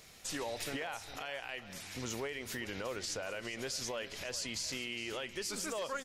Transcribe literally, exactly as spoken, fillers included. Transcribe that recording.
You alternate. Yeah, I, I was waiting for you to notice that. I mean, this is like S E C. Like this, this is, is the.